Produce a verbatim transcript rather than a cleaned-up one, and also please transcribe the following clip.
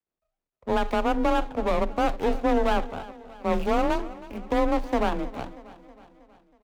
L'acabat de la coberta és daurada, rajola i teula ceràmica.